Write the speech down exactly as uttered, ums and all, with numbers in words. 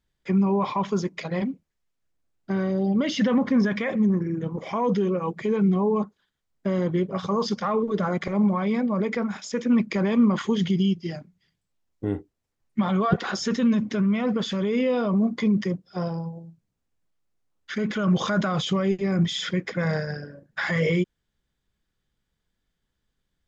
إن هو حافظ الكلام. آه ماشي، ده ممكن ذكاء من المحاضر أو كده، إن هو آه بيبقى خلاص اتعود على كلام معين، ولكن حسيت إن الكلام ما فيهوش جديد يعني. مم. مع الوقت حسيت إن التنمية البشرية ممكن تبقى فكرة مخادعة شوية، مش فكرة حقيقية.